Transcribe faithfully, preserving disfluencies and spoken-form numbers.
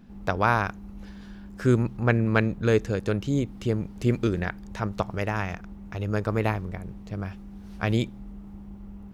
แต่ว่าคือมันมันเลยเถิดจนที่ทีมทีมอื่นอะทำต่อไม่ได้อะอันนี้มันก็ไม่ได้เหมือนกันใช่ไหมอันนี้